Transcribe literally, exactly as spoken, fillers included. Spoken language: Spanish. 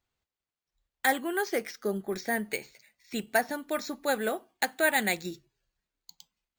Algunos ex concursantes, si pasan por su pueblo, actuarán allí.